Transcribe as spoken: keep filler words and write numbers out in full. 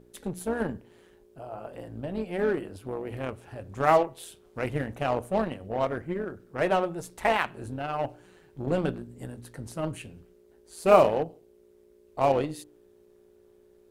Concern uh, in many areas where we have had droughts, right here in California, water here, right out of this tap is now limited in its consumption. So, always